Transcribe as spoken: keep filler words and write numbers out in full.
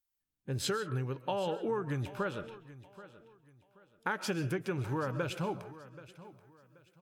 and certainly with all organs present. Accident victims were our best hope.